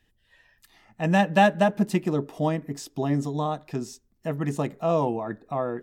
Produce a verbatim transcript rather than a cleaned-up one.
And that that that particular point explains a lot, because everybody's like, oh, our our